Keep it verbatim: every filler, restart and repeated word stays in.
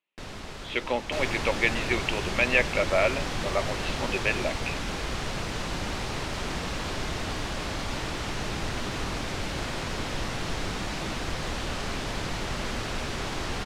Ce canton était organisé autour de Magnac-Laval, dans l'arrondissement de Bellac.